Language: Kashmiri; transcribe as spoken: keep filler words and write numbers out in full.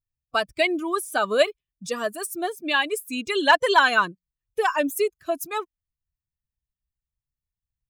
پتہٕ کنۍ روٗزۍ سوٲرۍ جہازس منٛز میٛانہ سیٹہِ لتہٕ لایان تہٕ امہ سۭتۍ کھٔژ مےٚ۔